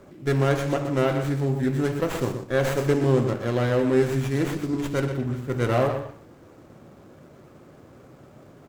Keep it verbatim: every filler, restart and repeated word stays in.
demais maquinários envolvidos na infração. Essa demanda ela é uma exigência do Ministério Público Federal